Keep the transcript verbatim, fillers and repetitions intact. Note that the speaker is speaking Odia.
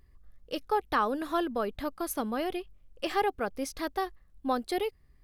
ଏକ ଟାଉନ୍‌ହଲ୍ ବୈଠକ ସମୟରେ ଏହାର ପ୍ରତିଷ୍ଠାତା ମଞ୍ଚରେ